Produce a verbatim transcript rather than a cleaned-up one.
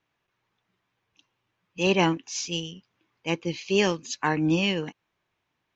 They don't see that the fields are new.